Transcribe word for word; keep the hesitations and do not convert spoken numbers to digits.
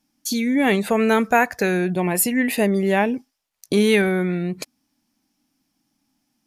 qui a eu une forme d'impact dans ma cellule familiale et euh,